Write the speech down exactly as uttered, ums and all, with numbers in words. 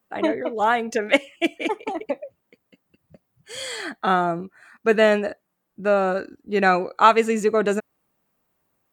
I know you're lying to me. um, but then the, you know, obviously Zuko doesn't